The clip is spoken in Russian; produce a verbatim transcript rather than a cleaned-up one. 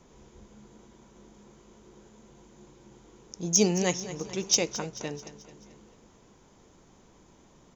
иди нахер выключай контент